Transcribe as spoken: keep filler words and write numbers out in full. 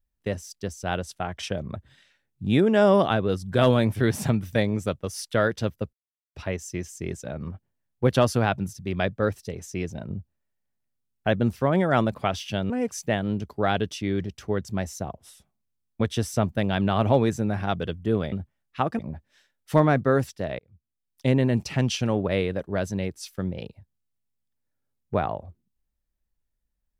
this dissatisfaction. You know, I was going through some things at the start of the Pisces season, which also happens to be my birthday season. I've been throwing around the question, I extend gratitude towards myself, which is something I'm not always in the habit of doing. How can I, for my birthday, in an intentional way that resonates for me? Well,